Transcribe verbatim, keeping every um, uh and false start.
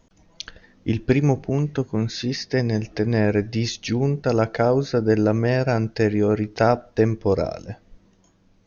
Il primo punto consiste nel tenere disgiunta la causa dalla mera anteriorità temporale.